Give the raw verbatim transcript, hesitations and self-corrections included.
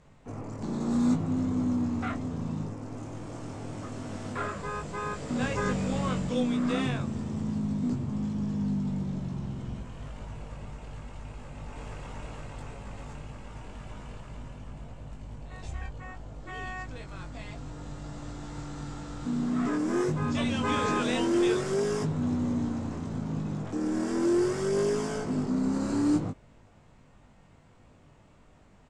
Nice and warm going down.